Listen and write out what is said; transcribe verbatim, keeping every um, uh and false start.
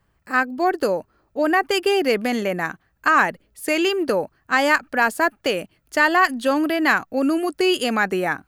ᱟᱠᱵᱚᱨ ᱫᱚ ᱚᱱᱟ ᱛᱮᱜᱮᱭ ᱨᱮᱵᱮᱱ ᱞᱮᱱᱟ ᱟᱨ ᱥᱮᱞᱤᱢ ᱫᱚ ᱟᱭᱟᱜ ᱯᱨᱟᱥᱟᱫᱽ ᱛᱮ ᱪᱟᱞᱟᱜ ᱡᱚᱝ ᱨᱮᱱᱟᱜ ᱚᱱᱩᱢᱚᱛᱤᱭ ᱮᱢᱟ ᱫᱮᱭᱟ ᱾